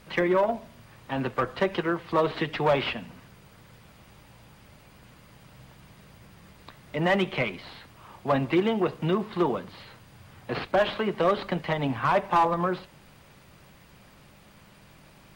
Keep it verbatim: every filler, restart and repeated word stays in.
material and the particular flow situation. In any case, when dealing with new fluids, especially those containing high polymers